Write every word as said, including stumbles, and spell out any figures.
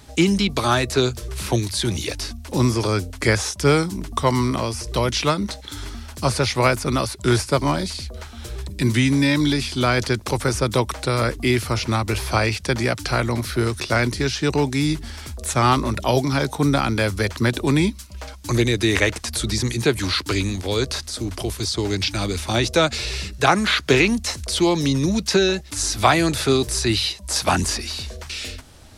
in die Breite funktioniert. Unsere Gäste kommen aus Deutschland, aus der Schweiz und aus Österreich. In Wien nämlich leitet Professor Doktor Eva Schnabel-Feichter die Abteilung für Kleintierchirurgie, Zahn- und Augenheilkunde an der VetMed-Uni. Und wenn ihr direkt zu diesem Interview springen wollt, zu Professorin Schnabel-Feichter, dann springt zur Minute zweiundvierzig zwanzig.